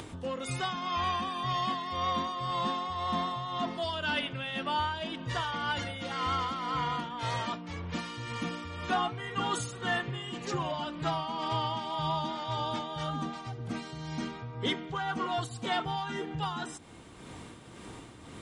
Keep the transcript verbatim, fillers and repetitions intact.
Por Zamora y Nueva Italia, caminos de Michoacán y pueblos que voy pasando.